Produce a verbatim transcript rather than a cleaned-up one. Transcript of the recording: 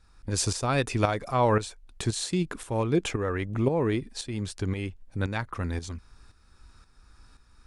In a society like ours, to seek for literary glory seems to me an anachronism.